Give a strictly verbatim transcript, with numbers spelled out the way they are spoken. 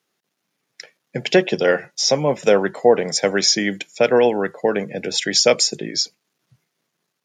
In particular, some of their recordings have received federal recording industry subsidies.